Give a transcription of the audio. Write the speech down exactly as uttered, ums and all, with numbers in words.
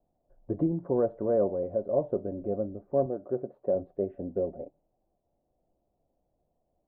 The Dean Forest Railway has also been given the former Griffithstown Station building.